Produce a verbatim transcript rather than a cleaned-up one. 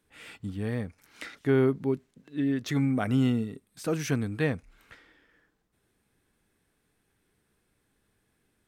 이게 그 뭐 지금 많이 써주셨는데